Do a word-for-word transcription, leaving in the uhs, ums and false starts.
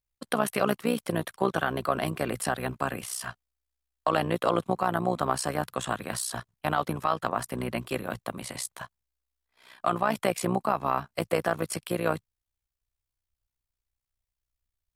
Toivottavasti olet viihtynyt Kultarannikon enkelit-sarjan parissa. Olen nyt ollut mukana muutamassa jatkosarjassa ja nautin valtavasti niiden kirjoittamisesta. On vaihteeksi mukavaa, ettei tarvitse kirjoittaa